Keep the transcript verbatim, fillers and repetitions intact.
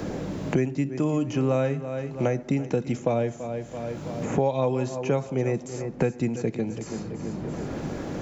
twenty-two July nineteen thirty-five, four hours twelve minutes thirteen seconds.